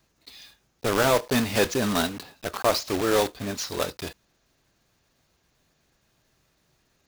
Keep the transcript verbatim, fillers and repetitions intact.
The route then heads inland across the Wirral Peninsula to